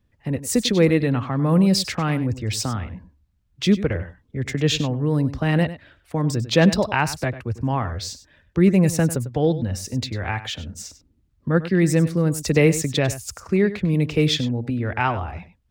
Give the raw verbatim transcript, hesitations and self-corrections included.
and it's situated in a harmonious trine with your sign. Jupiter, your traditional ruling planet, forms a gentle aspect with Mars, breathing a sense of boldness into your actions. Mercury's influence today suggests clear communication will be your ally.